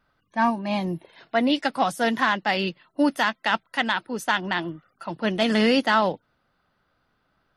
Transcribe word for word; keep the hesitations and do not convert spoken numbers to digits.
เจ้าแม่นวันนี้ก็ขอเชิญทานไปฮู้จักกับคณะผู้สร้างหนังของเพิ่นได้เลยเจ้า